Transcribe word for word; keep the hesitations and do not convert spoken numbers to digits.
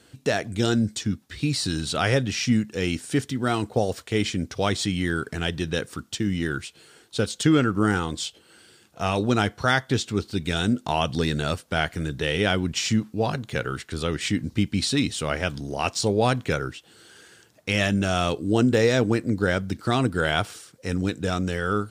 that gun to pieces. I had to shoot a fifty round qualification twice a year, and I did that for two years. So that's two hundred rounds. Uh, when I practiced with the gun, oddly enough, back in the day, I would shoot wad cutters because I was shooting P P C. So I had lots of wad cutters. And uh, one day I went and grabbed the chronograph and went down there